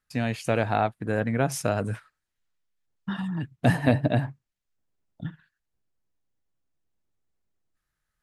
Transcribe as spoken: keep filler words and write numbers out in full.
Tinha uma história rápida, era engraçado.